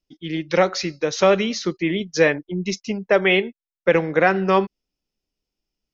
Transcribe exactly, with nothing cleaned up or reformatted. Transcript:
i l'hidròxid de sodi s'utilitzen indistintament per un gran nombre de